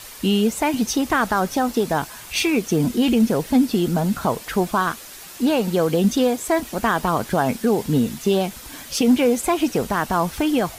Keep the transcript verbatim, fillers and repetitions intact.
于三十七大道交界的市井一零九分局门口出发，沿友联街三福大道转入闽街，行至三十九大道飞越